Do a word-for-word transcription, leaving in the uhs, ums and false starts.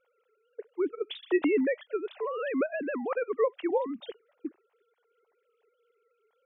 with obsidian next to the slime, and then whatever block you want.